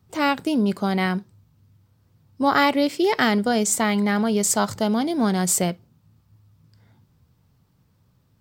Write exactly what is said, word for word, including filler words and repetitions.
تقدیم می‌کنم. معرفی انواع سنگنمای ساختمان مناسب.